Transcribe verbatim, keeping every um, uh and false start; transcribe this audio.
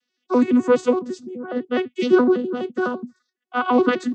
Oh, Universal Disney, right? Like, either way, like, um, I'll let you